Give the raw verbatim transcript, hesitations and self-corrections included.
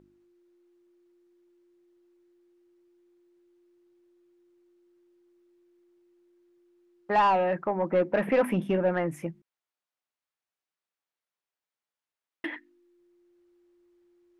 Claro, es como que prefiero fingir demencia.